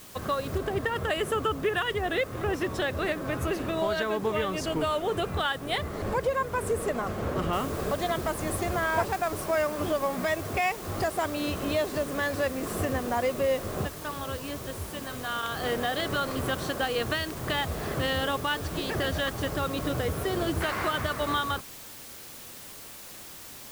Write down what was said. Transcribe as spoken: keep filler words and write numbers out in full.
I tutaj tata jest od odbierania ryb, w razie czego, jakby coś było podział obowiązków do domu, dokładnie. Podzielam pasję syna. Aha. Podzielam pasję syna, posiadam swoją różową wędkę, czasami jeżdżę z mężem i z synem na ryby. Tak samo jeżdżę z synem na, na ryby, on mi zawsze daje wędkę, robaczki i te rzeczy, to mi tutaj synuś zakłada, bo mama